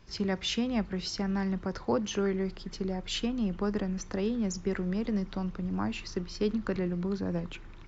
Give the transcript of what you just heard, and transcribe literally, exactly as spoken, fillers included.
Телеобщение, профессиональный подход, Джой, легкие телеобщение и бодрое настроение, Сбер, умеренный тон, понимающий собеседника для любых задач.